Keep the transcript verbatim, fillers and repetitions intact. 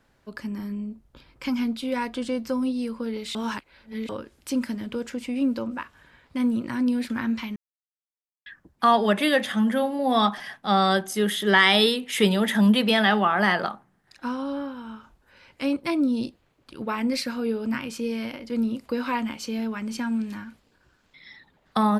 我可能看看剧啊，追追综艺，或者是还是尽可能多出去运动吧。那你呢？你有什么安排呢？哦，我这个长周末，呃，就是来水牛城这边来玩儿来了。哦，哎，那你玩的时候有哪一些？就你规划哪些玩的项目呢？嗯、